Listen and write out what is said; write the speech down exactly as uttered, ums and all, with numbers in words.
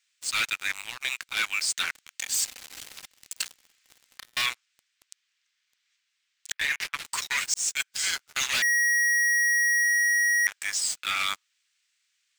Saturday morning I will start with this. Um, and of course, like this uh,